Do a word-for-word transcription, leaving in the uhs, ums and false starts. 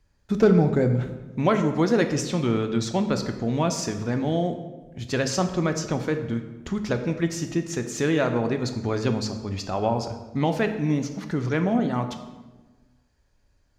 Totalement quand même. Moi, je vous posais la question de, de Thrawn parce que pour moi, c'est vraiment, je dirais, symptomatique en fait de toute la complexité de cette série à aborder, parce qu'on pourrait se dire, bon, c'est un produit Star Wars. Mais en fait, non, je trouve que vraiment, il y a un truc